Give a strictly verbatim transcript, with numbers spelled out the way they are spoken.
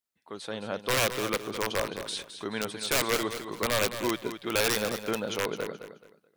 sain ühe toreda üllatuse osaliseks, kui minu sotsiaalvõrgustiku kanaleid kuulutati üle erinevate õnnesoovidega.